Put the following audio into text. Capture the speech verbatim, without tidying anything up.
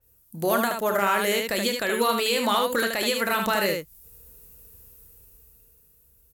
போண்டா போடுற ஆளு கைய கழுவாமையே மாவுக்குள்ள கைய விடுறான் பாரு.